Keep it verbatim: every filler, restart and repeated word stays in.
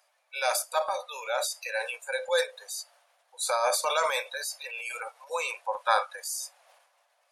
Las tapas duras eran infrecuentes, usadas solamente en libros muy importantes.